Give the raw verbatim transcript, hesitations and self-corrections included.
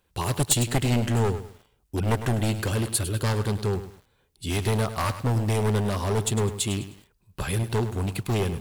పాత చీకటి ఇంట్లో ఉన్నట్టుండి గాలి చల్లగావడంతో ఏదైనా ఆత్మ ఉందేమోనన్న ఆలోచన వచ్చి భయంతో వణికిపోయాను.